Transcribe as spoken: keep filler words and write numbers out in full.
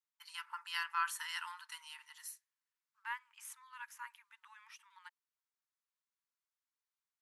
yapan bir yer varsa eğer onu da deneyebiliriz. Ben isim olarak sanki bir duymuştum bunu.